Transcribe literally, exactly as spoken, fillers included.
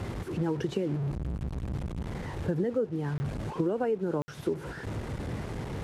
i nauczycieli. Pewnego dnia królowa jednorożców